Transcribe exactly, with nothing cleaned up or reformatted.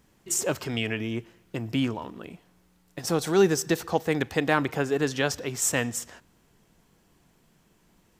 of community and be lonely. And so it's really this difficult thing to pin down because it is just a sense